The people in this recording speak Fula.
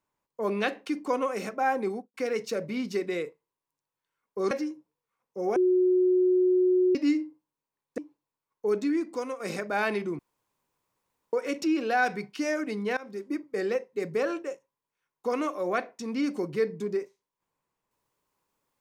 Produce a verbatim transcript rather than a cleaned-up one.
o ŋakki kono e heɓani wukkere cabije ɗe o rati o waɗi o diwi kono e heɓani ɗum o eti laabi kewɗi nyamde ɓiɓɓe leɗɗe belɗe kono o wattindi ko geddude